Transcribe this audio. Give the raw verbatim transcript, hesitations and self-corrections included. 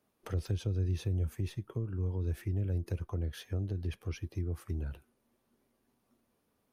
Proceso de diseño físico luego define la interconexión del dispositivo final.